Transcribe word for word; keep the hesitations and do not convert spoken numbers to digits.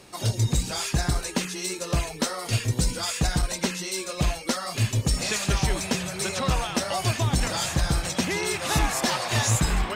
Drop down and get your eagle on, girl. Drop down and get your eagle on, girl. Six to shoot. The turnaround. Over Wagner. He comes.